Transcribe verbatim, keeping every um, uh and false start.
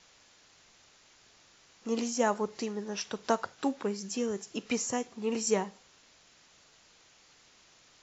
Нельзя вот именно, что так тупо сделать и писать нельзя.